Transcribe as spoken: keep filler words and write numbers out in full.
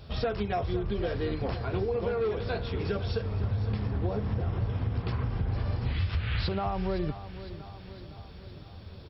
Upset me now if you would do that anymore. I don't want to really upset you. He's upset. What? So now I'm ready to